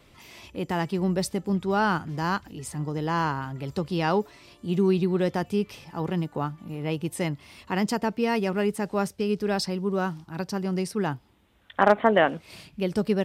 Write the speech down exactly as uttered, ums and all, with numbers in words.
Eta dakigun beste puntua da, izango dela geltoki hau, hiru hiriburuetatik aurrenekoa eraikitzen. Arantxa Tapia, Jaurlaritzako azpiegitura sailburua, arratsalde on deizula. Arratsaldeon. Geltoki